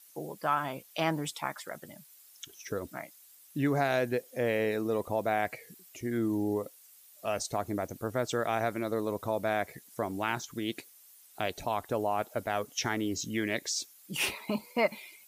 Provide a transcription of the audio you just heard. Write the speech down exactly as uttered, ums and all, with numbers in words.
will die, and there's tax revenue. It's true. Right. You had a little callback to us talking about the professor. I have another little callback from last week. I talked a lot about Chinese eunuchs.